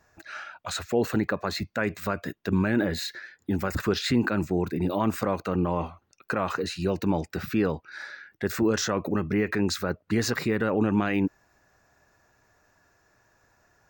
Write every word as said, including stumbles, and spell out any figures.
as gevolg van die kapasiteit wat te min is en wat voorsien kan word en die aanvraag daarna krag is heeltemal te veel. Dit veroorsaak onderbrekings wat besighede ondermyn.